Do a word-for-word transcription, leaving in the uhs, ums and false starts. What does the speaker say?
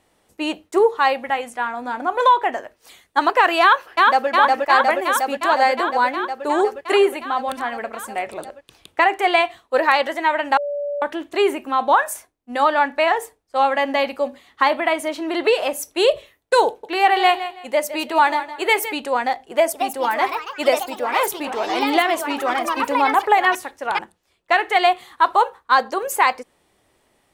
P two hybridised ആണോ എന്നാണ് നമ്മൾ നോക്കേണ്ടത്. നമുക്കറിയാം double double carbon S P two അതായത് one two three sigma bones ആണ് ഇവിടെ പ്രസന്റ് ആയിട്ടുള്ളത്. കറക്റ്റ് അല്ലേ? ഒരു ഹൈഡ്രജൻ അവിടെ ഉണ്ടാവും, total three sigma bones, no loan pairs. So അവിടെ എന്തായിരിക്കും? Hybridisation will be S P two. Clear അല്ലേ? ഇത് എസ് പി ടു ആണ്, ഇത് എസ് പി ടു ആണ്, ഇത് എസ് പി ടു ആണ്, ഇത് എസ് പി ടു ആണ്, എസ് പി ടു ആണ്, എല്ലാം എസ് പി ടു ആണ്. എസ് പി ടു എന്ന് പറഞ്ഞാൽ പ്ലാനാർ സ്ട്രക്ചർ ആണ്. കറക്റ്റ് അല്ലേ? അപ്പം അതും സാറ്റിസ്ഫൈ